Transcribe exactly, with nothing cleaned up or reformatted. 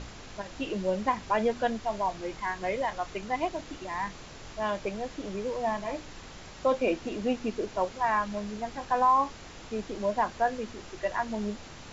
Mà chị muốn giảm bao nhiêu cân trong vòng mấy tháng đấy là nó tính ra hết cho chị à. Là nó tính cho chị, ví dụ là đấy, cơ thể chị duy trì sự sống là một nghìn năm trăm calo, thì chị muốn giảm cân thì chị chỉ cần ăn một nghìn